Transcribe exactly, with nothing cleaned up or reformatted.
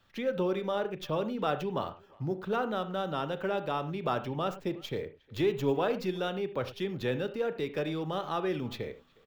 રાષ્ટ્રીય ધોરીમાર્ગ છ ની બાજુમાં મુખ્લા નામના નાનકડા ગામની બાજુમાં સ્થિત છે, જે જોવાઈ જિલ્લાની પશ્ચિમ જૈનતિયા ટેકરીઓમાં આવેલું છે.